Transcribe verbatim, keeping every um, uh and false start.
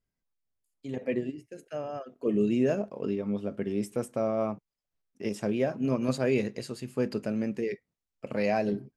¿Y la periodista estaba coludida o digamos la periodista estaba, eh, sabía? No, no sabía, eso sí fue totalmente real.